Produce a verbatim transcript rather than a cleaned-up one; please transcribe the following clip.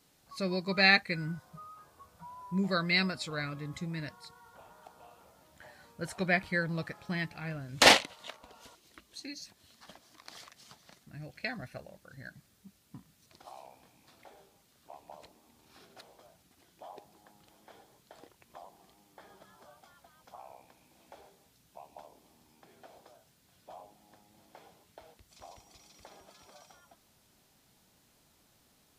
So we'll go back and move our mammoths around in two minutes. Let's go back here and look at Plant Island. Oopsies. My whole camera fell over here.